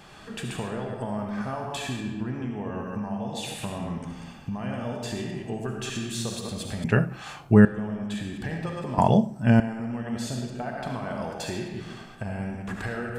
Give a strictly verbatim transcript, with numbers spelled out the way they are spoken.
tutorial on how to bring your models from Maya L T over to Substance Painter. We're going to paint up the model and then we're going to send it back to Maya L T and prepare it